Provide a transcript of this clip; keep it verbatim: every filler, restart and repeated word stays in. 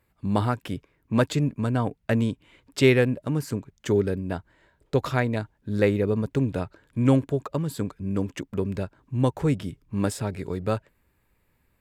ꯃꯍꯥꯛꯀꯤ ꯃꯆꯤꯟ ꯃꯅꯥꯎ ꯑꯅꯤ ꯆꯦꯔꯟ ꯑꯃꯁꯨꯡ ꯆꯣꯂꯟꯅ ꯇꯣꯈꯥꯏꯅ ꯂꯩꯔꯕ ꯃꯇꯨꯡꯗ ꯅꯣꯡꯄꯣꯛ ꯑꯃꯁꯨꯡ ꯅꯣꯡꯆꯨꯞꯂꯣꯝꯗ ꯃꯈꯣꯏꯒꯤ ꯃꯁꯥꯒꯤ ꯑꯣꯏꯕ